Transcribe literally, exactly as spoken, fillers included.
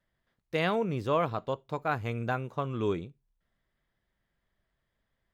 তেওঁ নিজৰ হাতত থকা হেং-দাঙখন লৈ